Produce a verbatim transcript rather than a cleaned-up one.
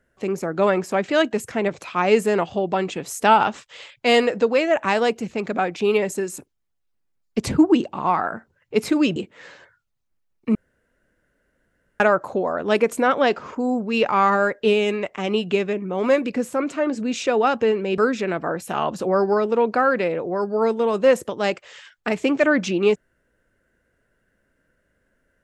things are going. So I feel like this kind of ties in a whole bunch of stuff. And the way that I like to think about genius is it's who we are. It's who we at our core. Like, it's not like who we are in any given moment, because sometimes we show up in a version of ourselves, or we're a little guarded, or we're a little this, but like, I think that our genius